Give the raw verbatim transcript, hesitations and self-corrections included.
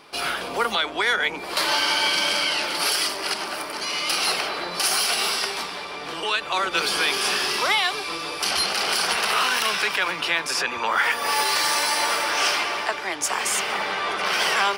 What am I wearing? What are those things? Grim? I don't think I'm in Kansas anymore. A princess. From